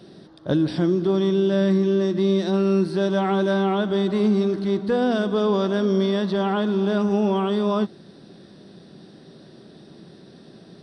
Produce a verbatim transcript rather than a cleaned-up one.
الحمد لله الذي أنزل على عبده الكتاب ولم يجعل له عوجا